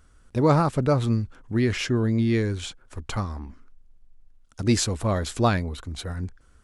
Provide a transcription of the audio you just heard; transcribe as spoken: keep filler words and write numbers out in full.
There were half a dozen reassuring years for Tom, at least so far as flying was concerned.